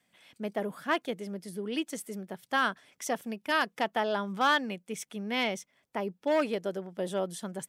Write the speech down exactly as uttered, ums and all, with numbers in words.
με τα ρουχάκια της, με τις δουλίτσες της, με τα αυτά, ξαφνικά καταλαμβάνει τις σκηνές, τα υπόγεια τότε που πεζόντουσαν τα